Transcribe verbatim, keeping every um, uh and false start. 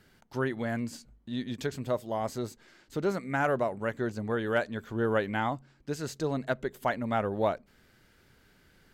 great wins. You, you took some tough losses. So it doesn't matter about records and where you're at in your career right now. This is still an epic fight no matter what.